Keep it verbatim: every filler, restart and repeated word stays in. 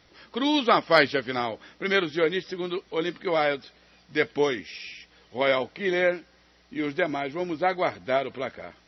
Cruzam a faixa final. Primeiro Zionist, segundo Olympic Wilde, depois Royal Killer e os demais. Vamos aguardar o placar.